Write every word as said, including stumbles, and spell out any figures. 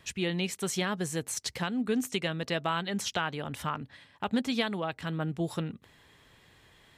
Spiel nächstes Jahr besitzt, kann günstiger mit der Bahn ins Stadion fahren. Ab Mitte Januar kann man buchen.